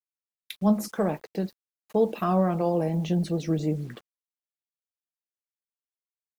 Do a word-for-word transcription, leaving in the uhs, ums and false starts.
Once corrected, full power on all engines was resumed.